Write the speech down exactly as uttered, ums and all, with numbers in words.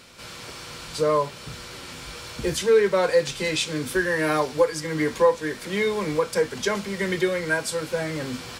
So it's really about education and figuring out what is going to be appropriate for you and what type of jump you're going to be doing and that sort of thing. And